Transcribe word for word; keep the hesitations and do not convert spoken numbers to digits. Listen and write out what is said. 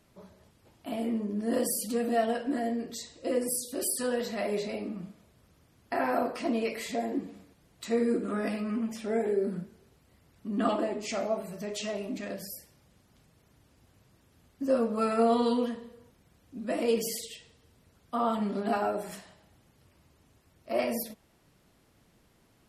And this development is facilitating our connection to bring through knowledge of the changes. The world based on love, as